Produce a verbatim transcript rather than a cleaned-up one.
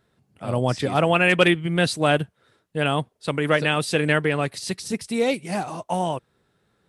I don't oh, want you. I don't want anybody to be misled. You know, somebody right so, now is sitting there being like six sixty-eight. Yeah. Oh,